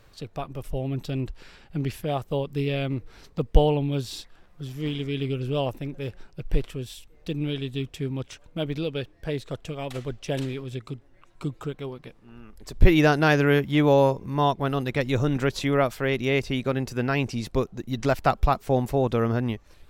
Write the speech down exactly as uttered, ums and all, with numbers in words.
back performance, and and be fair, I thought the um, the bowling was was really really good as well. I think the the pitch was didn't really do too much. Maybe a little bit pace got took out of it, but generally it was a good good cricket wicket. Mm. It's a pity that neither you or Mark went on to get your hundreds. You were out for eighty-eight. You got into the nineties, but you'd left that platform for Durham, hadn't you?